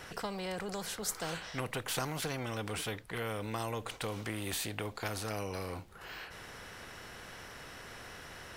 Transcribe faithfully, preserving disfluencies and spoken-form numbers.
Kom je Rudolf Schuster. No tak samozrejme, lebo však málo kto by si dokázal